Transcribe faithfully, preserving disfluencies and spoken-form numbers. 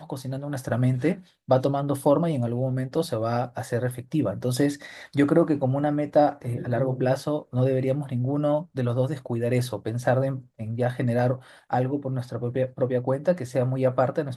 cocinando en nuestra mente, va tomando forma y en algún momento se va a hacer efectiva. Entonces, yo creo que como una meta eh, a largo plazo, no deberíamos ninguno de los dos descuidar eso, pensar en, en ya generar algo por nuestra propia, propia cuenta que sea muy aparte de nuestra